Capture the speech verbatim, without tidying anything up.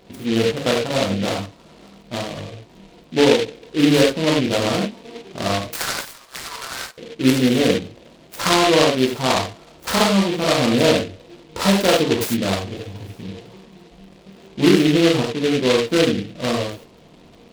이런 평가를 상황입니다. 어, 뭐 의미가 통합니다만 어, 의미는 파 더하기 파, 파하고 파하면 팔자도 높습니다. 우리 인생을 바꾸는 것은 어,